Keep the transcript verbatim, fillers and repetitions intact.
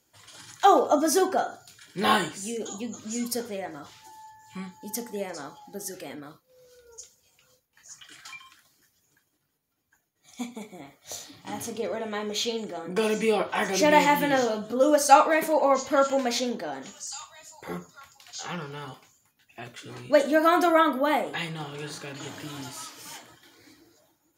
Oh, a bazooka. Nice. You you you took the ammo. Hmm? You took the ammo. Bazooka ammo. I have to get rid of my machine gun. Gotta be our, I gotta Should be I have a blue assault rifle or a purple machine gun? Pur I don't know, actually. Wait, you're going the wrong way. I know, I just gotta get these.